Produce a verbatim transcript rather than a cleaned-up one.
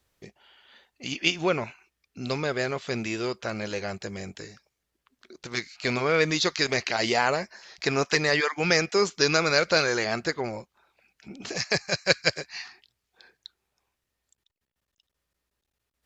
Y, y bueno, no me habían ofendido tan elegantemente. Que no me habían dicho que me callara, que no tenía yo argumentos de una manera tan elegante como...